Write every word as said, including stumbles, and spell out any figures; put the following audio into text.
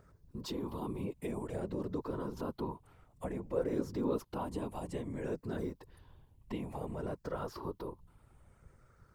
जेव्हा मी एवढ्या दूर दुकानात जातो आणि बरेच दिवस ताज्या भाज्या मिळत नाहीत तेव्हा मला त्रास होतो.